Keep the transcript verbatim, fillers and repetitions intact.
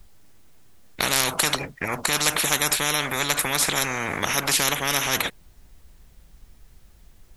انا اؤكد لك اؤكد لك في حاجات فعلا بيقول لك في مصر ما حدش يعرف عنها حاجه.